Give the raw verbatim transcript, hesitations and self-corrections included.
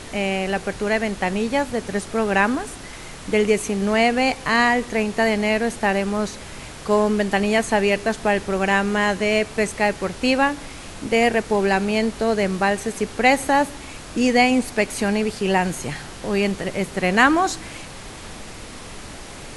eh, la apertura de ventanillas de tres programas. Del diecinueve al treinta de enero estaremos con ventanillas abiertas para el programa de pesca deportiva, de repoblamiento de embalses y presas y de inspección y vigilancia. Hoy entre, estrenamos